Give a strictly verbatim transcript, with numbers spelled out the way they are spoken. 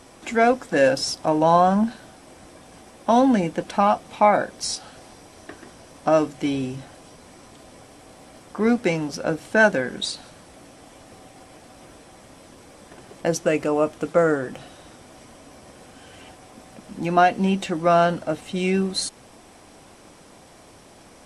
stroke this along only the top parts of the groupings of feathers as they go up the bird. You might need to run a few